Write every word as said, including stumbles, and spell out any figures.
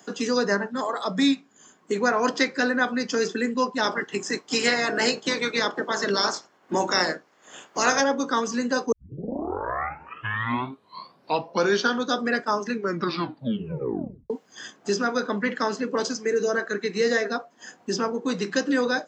तो चीज़ों का ध्यान रखना। और अभी एक बार और चेक कर लेना अपनी चॉइस फिलिंग को कि आपने ठीक से की है या नहीं किया, क्योंकि आपके पास ये लास्ट मौका है। और अगर आपको काउंसलिंग का कोई आप परेशान हो तो आप मेरा काउंसलिंग मेंटरशिप जिसमें आपका कंप्लीट काउंसलिंग प्रोसेस मेरे द्वारा करके दिया जाएगा, जिसमें आपको कोई दिक्कत नहीं होगा।